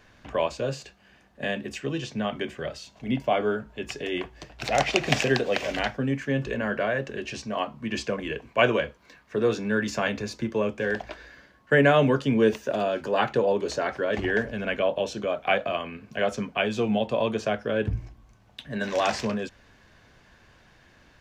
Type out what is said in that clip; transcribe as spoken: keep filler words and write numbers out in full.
processed, and it's really just not good for us. We need fiber. It's a it's actually considered like a macronutrient in our diet. It's just not, we just don't eat it. By the way, for those nerdy scientist people out there, right now I'm working with uh, galacto-oligosaccharide here, and then I got also got I um I got some iso-malto-oligosaccharide, and then the last one is